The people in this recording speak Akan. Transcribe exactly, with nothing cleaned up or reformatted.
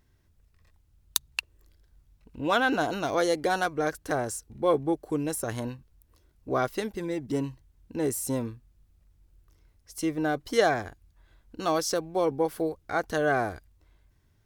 Hwan na na ɔyɛ Ghana Black Stars bɔɔlbɔ kuo no sahene wɔ afe mpem abien na asia mu. Stephen Appiah na ɔhyɛ bɔɔlbɔfo atare a